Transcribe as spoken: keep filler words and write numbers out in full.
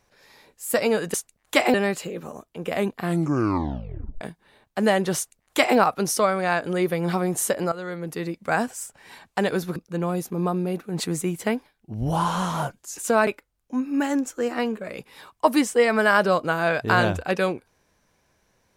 sitting at the getting dinner table and getting angry, and then just getting up and storming out and leaving and having to sit in the other room and do deep breaths. And it was the noise my mum made when she was eating. What? So I like mentally angry. Obviously, I'm an adult now, yeah. and I don't